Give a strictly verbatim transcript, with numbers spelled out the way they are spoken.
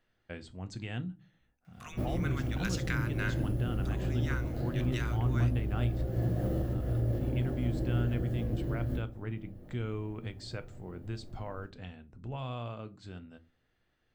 Guys, once again, uh, almost, almost gonna get this one done. I'm actually recording it on Monday night. Uh, the interview's done, everything's wrapped up, ready to go, except for this part and the blogs and the